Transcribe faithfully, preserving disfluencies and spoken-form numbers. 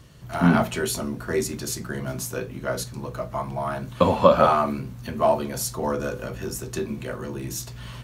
uh, mm. after some crazy disagreements that you guys can look up online, oh, wow. um, involving a score that of his that didn't get released.